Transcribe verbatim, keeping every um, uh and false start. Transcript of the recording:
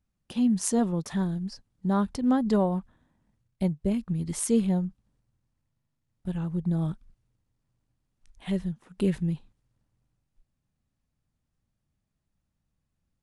came several times, knocked at my door, and begged me to see him, but I would not. Heaven forgive me.